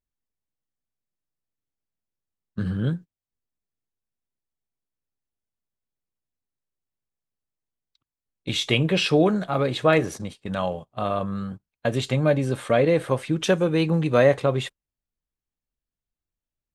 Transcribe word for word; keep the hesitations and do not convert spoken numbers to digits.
Mhm. Ich denke schon, aber ich weiß es nicht genau. Ähm, also ich denke mal, diese Friday for Future Bewegung, die war ja, glaube ich,